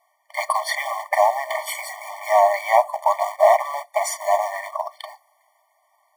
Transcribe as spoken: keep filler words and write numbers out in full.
Il consiglio locale decise di inviare Jacopo D'Alverme per sedare le rivolte.